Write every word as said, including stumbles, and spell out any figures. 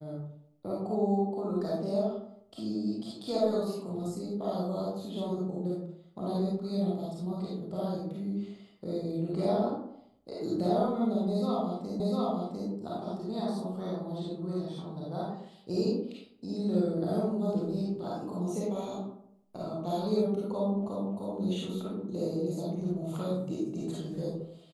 un co-colocataire qui, qui, qui avait aussi commencé par avoir ce genre de problème. On avait pris un appartement quelque part et puis euh, le gars, d'ailleurs même la maison appartenait, la maison appartenait, appartenait à son frère. Moi j'ai loué la chambre là-bas et il, euh, à un moment donné, bah, il commençait par euh, parler un peu comme, comme, comme les choses que les, les amis de mon frère dé décrivaient.